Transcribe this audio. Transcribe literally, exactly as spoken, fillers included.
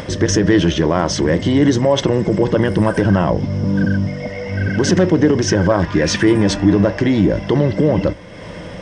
As percevejas de laço é que eles mostram um comportamento maternal. Você vai poder observar que as fêmeas cuidam da cria, tomam conta,